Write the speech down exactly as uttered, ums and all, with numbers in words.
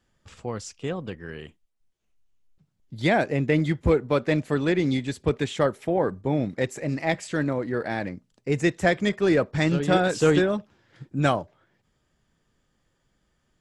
For scale degree. Yeah, and then you put, but then for lidding, you just put the sharp four. Boom. It's an extra note you're adding. Is it technically a penta so you, so still? You, no.